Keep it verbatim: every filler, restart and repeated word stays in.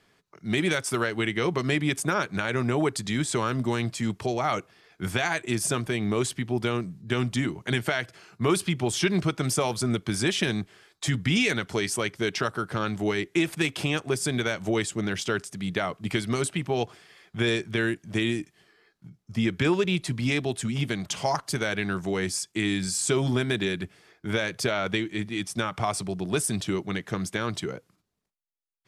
maybe that's the right way to go, but maybe it's not. And I don't know what to do, so I'm going to pull out. That is something most people don't don't do. And in fact, most people shouldn't put themselves in the position to be in a place like the trucker convoy if they can't listen to that voice when there starts to be doubt. Because most people, the they're, they the ability to be able to even talk to that inner voice is so limited that uh, they it, it's not possible to listen to it when it comes down to it.